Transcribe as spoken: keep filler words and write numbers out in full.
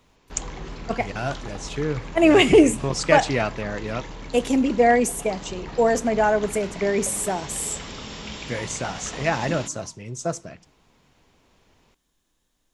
Okay. Yeah, that's true. Anyways. A little sketchy out there, yep. It can be very sketchy, or as my daughter would say, it's very sus. Very sus. Yeah, I know what sus means. Suspect.